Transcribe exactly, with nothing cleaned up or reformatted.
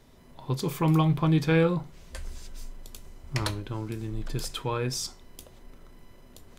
Also from Long Ponytail. Oh, we don't really need this twice.